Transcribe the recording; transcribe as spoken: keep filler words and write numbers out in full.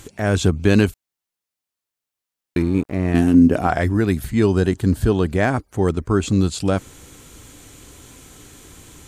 as a benefit, and I really feel that it can fill a gap for the person that's left